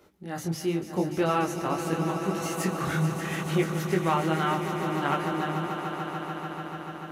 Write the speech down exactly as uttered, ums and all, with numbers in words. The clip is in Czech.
Já jsem si ji koupila, stála sedm a půl tisíce korun. Je prostě vázaná v tom nádherném